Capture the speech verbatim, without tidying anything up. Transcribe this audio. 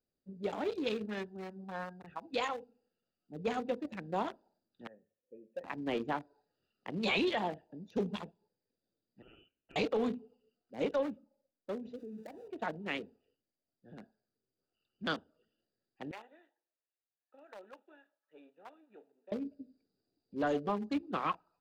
giỏi vậy mà mà mà, mà không giao, mà giao cho cái thằng đó. À, thì cái anh này sao? Anh nhảy ra, anh xung phong. Để tôi, để tôi, tôi sẽ đi đánh cái thằng này. À, không? Thành ra đó, có đôi lúc á, thì nó dùng cái lời ngon tiếng ngọt